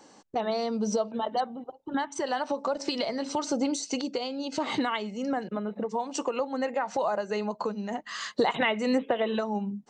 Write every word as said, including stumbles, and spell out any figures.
تمام بالضبط، ما ده بالضبط نفس اللي أنا فكّرت فيه، لإن الفرصة دي مش هتيجي تاني، فإحنا عايزين ما ما نصرفهمش كلّهم ونرجع فُقرا زي ما كنا، لأ إحنا عايزين نستغلّهم.